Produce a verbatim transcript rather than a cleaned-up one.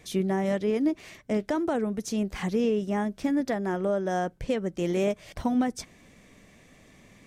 Junayore Gamba Rumbachin Tari Yang Canada Nalola Pebadele Tongma